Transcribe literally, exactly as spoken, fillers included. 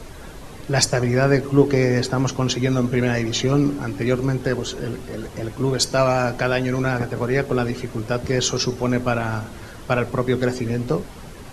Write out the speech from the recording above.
la estabilidad del club que estamos consiguiendo en Primera División. Anteriormente pues el, el, el club estaba cada año en una categoría, con la dificultad que eso supone para, para el propio crecimiento.